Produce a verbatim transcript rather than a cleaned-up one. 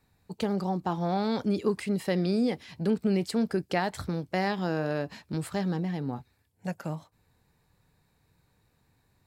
Aucun grand-parent, ni aucune famille. Donc, nous n'étions que quatre, mon père, euh, mon frère, ma mère et moi. D'accord.